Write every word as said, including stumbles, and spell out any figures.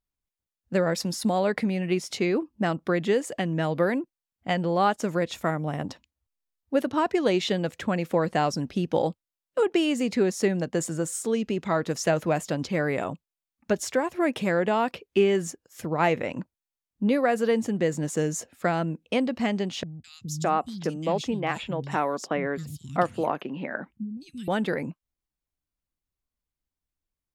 There are some smaller communities too, Mount Bridges and Melbourne, and lots of rich farmland. With a population of twenty-four thousand people, it would be easy to assume that this is a sleepy part of southwest Ontario. But Strathroy-Caradoc is thriving. New residents and businesses, from independent shops to multinational power players, are flocking here. Wondering,